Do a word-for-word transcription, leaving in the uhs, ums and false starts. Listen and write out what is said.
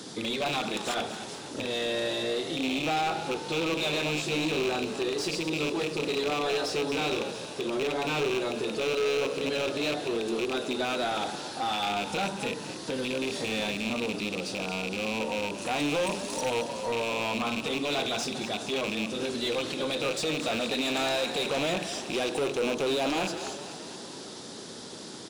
me iban a apretar. Eh, y iba, pues todo lo que había conseguido durante ese segundo puesto que llevaba ya asegurado, que lo había ganado durante todos los primeros días, pues lo iba a tirar a, a traste. Pero yo dije, ahí no lo tiro, o sea, yo o caigo o, o mantengo la clasificación. Entonces llegó el kilómetro ochenta, no tenía nada que comer y al cuerpo no podía más.